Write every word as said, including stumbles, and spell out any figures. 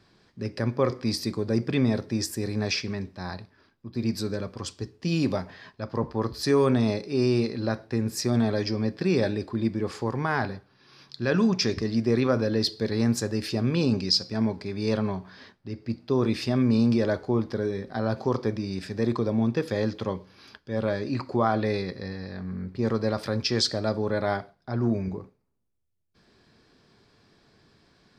del campo artistico dai primi artisti rinascimentali. L'utilizzo della prospettiva, la proporzione e l'attenzione alla geometria, all'equilibrio formale, la luce che gli deriva dall'esperienza dei fiamminghi. Sappiamo che vi erano dei pittori fiamminghi alla corte, alla corte di Federico da Montefeltro, per il quale eh, Piero della Francesca lavorerà a lungo.